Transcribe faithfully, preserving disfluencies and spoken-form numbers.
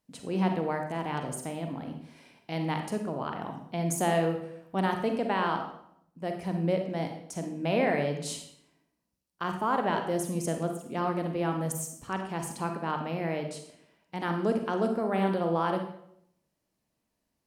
We had to work that out as family, and that took a while. And so when I think about the commitment to marriage, I thought about this when you said, "Let's y'all are going to be on this podcast to talk about marriage," and I'm look I look around at a lot of